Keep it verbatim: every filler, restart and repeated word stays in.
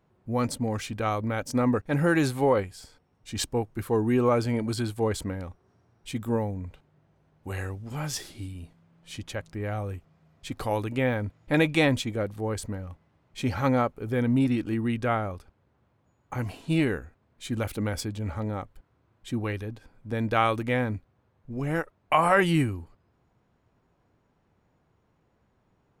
Once more she dialed Matt's number and heard his voice. She spoke before realizing it was his voicemail. She groaned. Where was he? She checked the alley. She called again, and again she got voicemail. She hung up, then immediately redialed. I'm here. She left a message and hung up. She waited, then dialed again. Where are you?